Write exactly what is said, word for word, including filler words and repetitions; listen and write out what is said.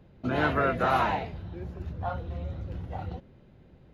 never die.